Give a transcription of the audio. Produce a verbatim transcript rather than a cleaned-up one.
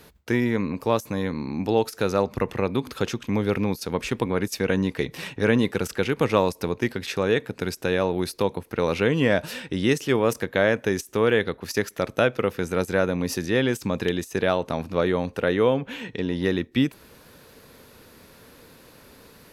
Ты классный блог сказал про продукт, хочу к нему вернуться, вообще поговорить с Вероникой. Вероника, расскажи, пожалуйста, вот ты как человек, который стоял у истоков приложения, есть ли у вас какая-то история, как у всех стартаперов, из разряда мы сидели, смотрели сериал там вдвоем, втроем или ели пит?